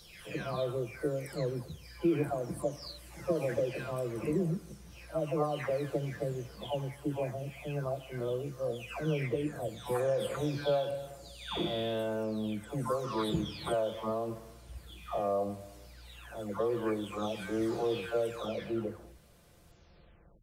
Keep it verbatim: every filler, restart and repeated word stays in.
houses, and people have such several vacant houses. It isn't a lot of vacant because homeless people hanging out in those, or and then date night. There are three thefts and two burglaries last month. Um, and the burglaries were not due, or the thefts were not due to